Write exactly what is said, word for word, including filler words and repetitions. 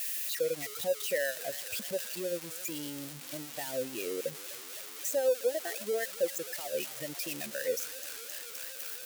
creating a culture of people feeling seen and valued. So what about your closest colleagues and team members?